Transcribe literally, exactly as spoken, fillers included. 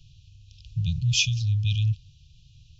Бегущий в лабиринт.